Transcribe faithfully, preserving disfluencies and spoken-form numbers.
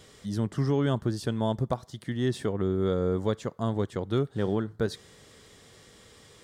Ils ont toujours eu un positionnement un peu particulier sur le euh, voiture un, voiture deux. Les rôles. Parce que